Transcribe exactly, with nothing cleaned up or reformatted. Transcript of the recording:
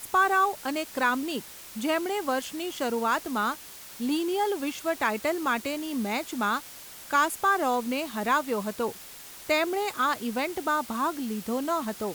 Kasparov અને Kramnik, જેમણે વર્ષની શરૂઆતમાં લિનિયલ વિશ્વ ટાઇટલ માટેની મેચમાં કાસ્પારોવને હરાવ્યો હતો, તેમણે આ ઇવેન્ટમાં ભાગ લીધો ન હતો.